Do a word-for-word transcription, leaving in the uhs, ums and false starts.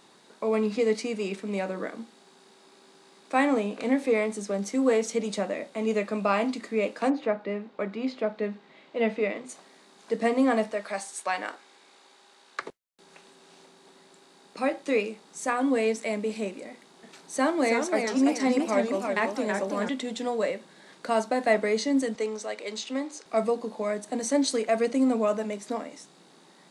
or when you hear the T V from the other room. Finally, interference is when two waves hit each other and either combine to create constructive or destructive interference, depending on if their crests line up. Part three. Sound waves and behavior. Sound waves Sound are waves teeny, tiny, tiny particles acting, acting as a longitudinal wave caused by vibrations in things like instruments, our vocal cords, and essentially everything in the world that makes noise.